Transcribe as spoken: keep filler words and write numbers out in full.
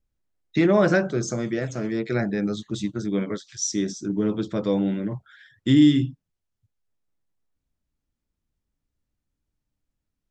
Sí, no, exacto, está muy bien, está muy bien que la gente venda sus cositas y bueno, pues que sí, es, es bueno pues para todo el mundo, ¿no? Y